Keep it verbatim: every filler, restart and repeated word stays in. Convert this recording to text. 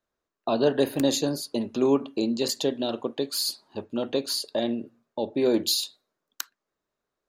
Other definitions include ingested narcotics, hypnotics, and opioids.